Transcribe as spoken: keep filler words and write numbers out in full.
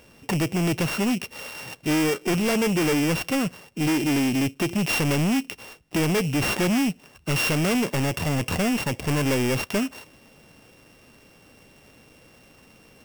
complètement métaphorique. Et au-delà même de l'ayahuasca, les, les, les techniques chamaniques permettent de soigner un chaman en entrant en transe, en prenant de l'ayahuasca,